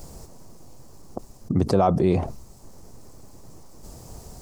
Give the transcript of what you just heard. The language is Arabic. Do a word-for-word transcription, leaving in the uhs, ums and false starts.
بتلعب ايه؟